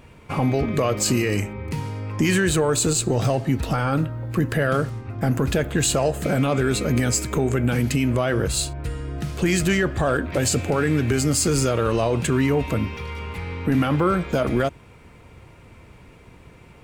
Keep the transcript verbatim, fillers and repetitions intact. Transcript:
humboldt dot c a. These resources will help you plan, prepare, and protect yourself and others against the COVID nineteen virus. Please do your part by supporting the businesses that are allowed to reopen. Remember that